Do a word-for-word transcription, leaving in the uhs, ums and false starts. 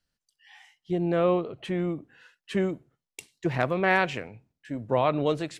you know, to, to, to have imagined, to broaden one's experience.